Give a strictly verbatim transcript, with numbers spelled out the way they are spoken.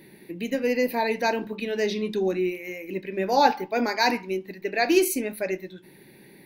vi dovete fare aiutare un pochino dai genitori le prime volte, poi magari diventerete bravissimi e farete tutto.